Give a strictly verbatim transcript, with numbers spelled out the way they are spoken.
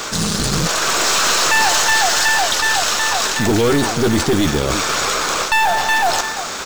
Govori da bih te video.